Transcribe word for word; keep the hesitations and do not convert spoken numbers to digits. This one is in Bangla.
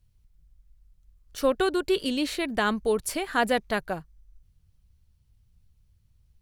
ছোট দু'টি ইলিশের দাম পড়ছে হাজার টাকা।